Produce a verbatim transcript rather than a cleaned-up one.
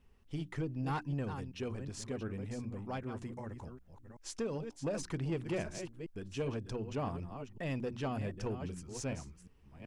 He could not know that Joe had discovered in him the writer of the article. Still, less could he have guessed that Joe had told John, and that John had told Missus Sam.